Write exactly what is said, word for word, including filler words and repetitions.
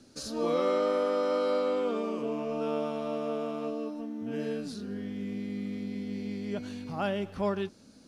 this world of misery. I courted